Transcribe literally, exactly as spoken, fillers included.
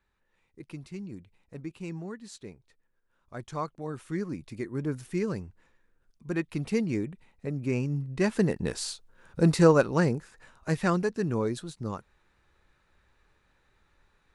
It continued and became more distinct. I talked more freely to get rid of the feeling, but it continued and gained definiteness, until at length I found that the noise was not